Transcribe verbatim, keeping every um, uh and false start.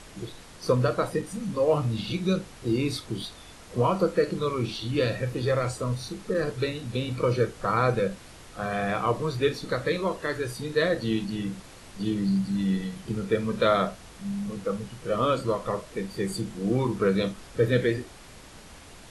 São datasets enormes, gigantescos, com alta tecnologia, refrigeração super bem, bem projetada. É, alguns deles ficam até em locais assim, né, de, de, de, de, que não tem muita, muita, muito trânsito, local que tem que ser seguro, por exemplo. Por exemplo